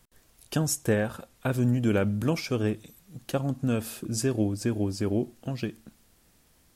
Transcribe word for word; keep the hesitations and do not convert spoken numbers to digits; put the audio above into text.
quinze TER avenue de la Blancheraie, quarante-neuf, zéro zéro zéro, Angers